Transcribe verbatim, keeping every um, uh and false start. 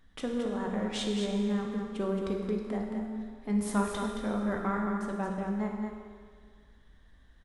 To the latter she ran out with joy to greet them, and sought to throw her arms about their neck.